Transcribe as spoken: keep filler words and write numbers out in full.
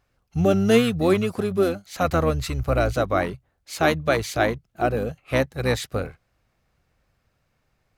मोननै बयनिख्रुइबो साधारनसिनफोरा जाबाय साइड-बाय-साइड आरो हेड रेस्टफोर।